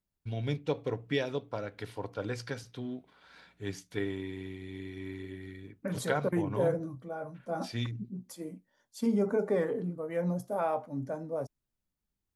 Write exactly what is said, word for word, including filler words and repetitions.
momento apropiado para que fortalezcas tú, este, El tu sector campo, ¿no? interno, claro. ta- Sí, sí, sí, yo creo que el gobierno está apuntando